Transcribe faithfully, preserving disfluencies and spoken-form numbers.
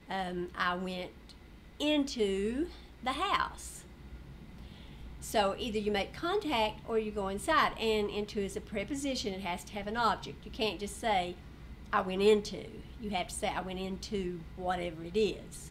um, I went into the house. So either you make contact or you go inside, and into is a preposition. It has to have an object. You can't just say, I went into. You have to say, I went into whatever it is.